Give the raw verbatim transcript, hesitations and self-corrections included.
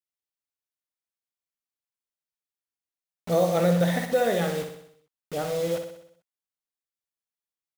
اه انا الدحيح ده يعني يعني